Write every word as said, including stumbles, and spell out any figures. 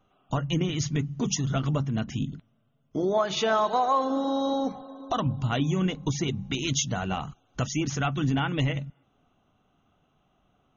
और इन्हें इसमें कुछ रग़बत न थी। और भाइयों ने उसे बेच डाला। तफसीर सिरातुल जिनान में है,